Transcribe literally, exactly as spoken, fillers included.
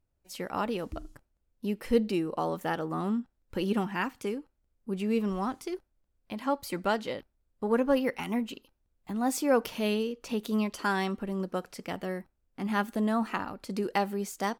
your audiobook. You could do all of that alone, but you don't have to. Would you even want to? It helps your budget, but what about your energy? Unless you're okay taking your time putting the book together and have the know-how to do every step,